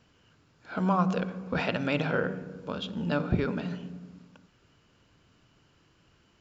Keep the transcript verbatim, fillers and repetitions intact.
Her mother, who had made her, was no human.